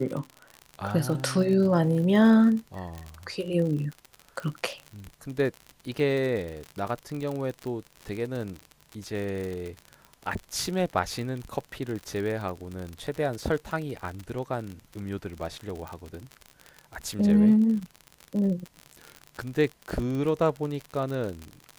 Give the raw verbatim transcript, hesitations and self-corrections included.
그래서 아, 두유 아니면 어. 귀리우유 그렇게. 음, 근데 이게 나 같은 경우에 또 되게는 이제 아침에 마시는 커피를 제외하고는 최대한 설탕이 안 들어간 음료들을 마시려고 하거든. 아침 제외. 음, 음, 근데 그러다 보니까는